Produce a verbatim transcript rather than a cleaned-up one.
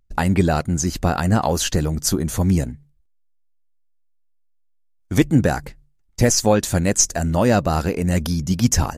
eingeladen, sich bei einer Ausstellung zu informieren. Wittenberg. Tesvolt vernetzt erneuerbare Energie digital.